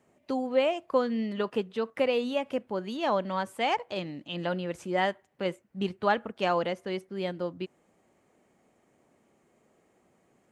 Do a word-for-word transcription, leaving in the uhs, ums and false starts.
tuve con lo que yo creía que podía o no hacer en, en la universidad, pues virtual, porque ahora estoy estudiando